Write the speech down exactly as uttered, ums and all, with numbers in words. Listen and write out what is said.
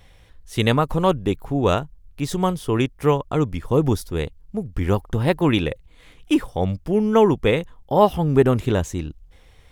চিনেমাখনত দেখুওৱা কিছুমান চৰিত্ৰ আৰু বিষয়বস্তুৱে মোক বিৰক্তহে কৰিলে। ই সম্পূৰ্ণৰূপে অসংবেদনশীল আছিল।